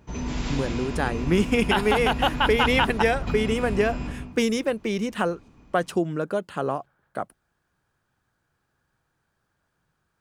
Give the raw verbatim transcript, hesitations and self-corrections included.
เหมือนรู้ใจมีมีปีนี้มันเยอะปีนี้มันเยอะปีนี้เป็นปีที่ประชุมแล้วก็ทะเลาะกับ